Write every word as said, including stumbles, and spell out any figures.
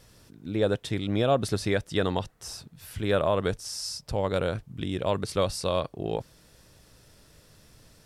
leder till mer arbetslöshet genom att fler arbetstagare blir arbetslösa och